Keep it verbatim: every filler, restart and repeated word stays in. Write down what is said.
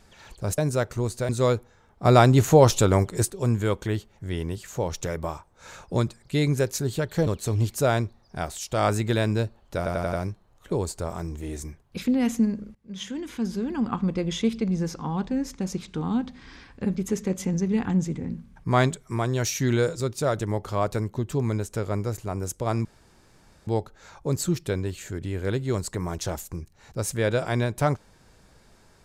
das Zisterzienserkloster sein soll, allein die Vorstellung ist unwirklich wenig vorstellbar. Und gegensätzlicher kann Nutzung nicht sein, erst Stasi-Gelände, dann Klosteranwesen. Ich finde, das ist ein, eine schöne Versöhnung auch mit der Geschichte dieses Ortes, dass sich dort äh, die Zisterzienser wieder ansiedeln. Meint Manja Schüle, Sozialdemokratin, Kulturministerin des Landes Brandenburg und zuständig für die Religionsgemeinschaften. Das werde eine Tank